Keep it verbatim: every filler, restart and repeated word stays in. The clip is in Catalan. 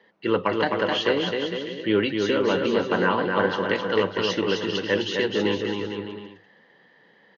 I l'apartat tercer prioritza la via penal quan es detecta la possible existència d'un impediment.